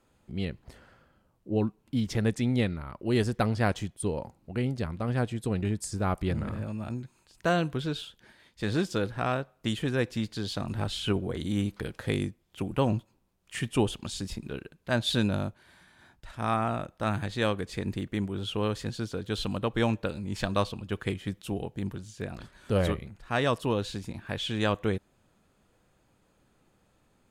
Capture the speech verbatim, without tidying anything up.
里面，我以前的经验啊，我也是当下去做。我跟你讲，当下去做你就去吃大便啊。没有嘛，当然不是显示者，他的确在机制上他是唯一一个可以主动去做什么事情的人，但是呢，他当然还是要有个前提，并不是说显示者就什么都不用等，你想到什么就可以去做，并不是这样。对，他要做的事情还是要对